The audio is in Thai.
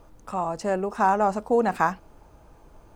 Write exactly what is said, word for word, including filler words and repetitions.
ขอเชิญลูกค้ารอสักครู่นะคะ